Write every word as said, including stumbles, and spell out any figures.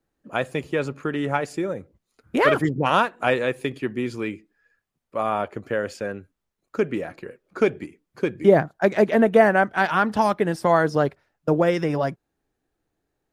I think he has a pretty high ceiling. Yeah. But if he's not, I, I think your Beasley uh, comparison could be accurate. Could be. Could be. Yeah. I, I, and again, I'm I, I'm talking as far as like the way they like